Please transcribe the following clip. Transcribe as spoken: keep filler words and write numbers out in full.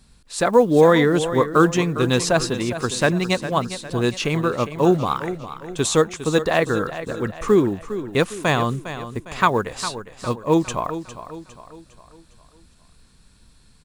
Several warriors were urging the necessity for sending at once to the chamber of Omai to search for the dagger that would prove, if found, the cowardice of O Tar.